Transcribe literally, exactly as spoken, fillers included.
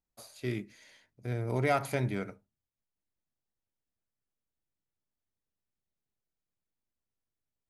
şey e, oraya atfen diyorum.